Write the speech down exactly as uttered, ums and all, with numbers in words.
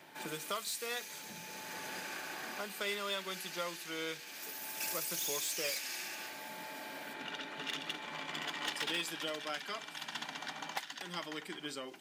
to the third step, and finally I'm going to drill through with the fourth step. So raise the drill back up and have a look at the result.